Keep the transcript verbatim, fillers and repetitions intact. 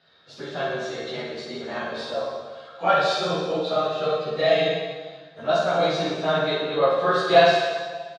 It's the first time in state champion Stephen Atlas. So quite a slew of folks on the show today. And let's not waste any time getting to our first guest.